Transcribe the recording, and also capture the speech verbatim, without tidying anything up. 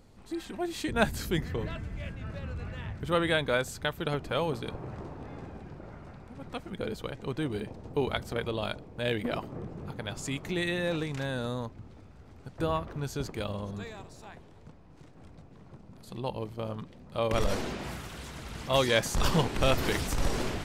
What's he sh what are you shooting at the thing for? Which way are we going, guys? Going through the hotel, is it? I don't think we go this way. Or do we? Oh, activate the light. There we go. I can now see clearly now. The darkness is gone. There's a lot of... Um, oh, hello. Oh, yes. Oh, perfect.